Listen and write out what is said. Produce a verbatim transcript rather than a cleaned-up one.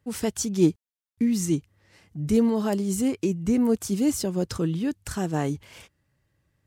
fatigué, usé, démoralisé et démotivé sur votre lieu de travail.